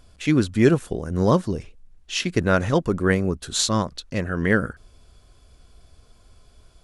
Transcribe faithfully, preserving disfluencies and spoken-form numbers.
She was beautiful and lovely. She could not help agreeing with Toussaint and her mirror.